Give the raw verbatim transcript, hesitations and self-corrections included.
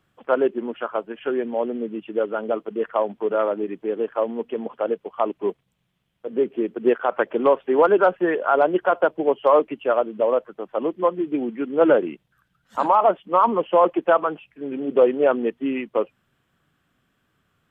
مختلف مشخص شوی معلومه دي چې د ځنګل په دې قوم پورې غلي په قومو کې مختلفو خلکو په دې کې په دې خطه کې لاس دی ولې داسې علني خطه په وسایل کې چې هغه د دولت تسلط لاندې دی وجود نه لري هماغه نام نو سوال کتابن چې دایمي امنیتي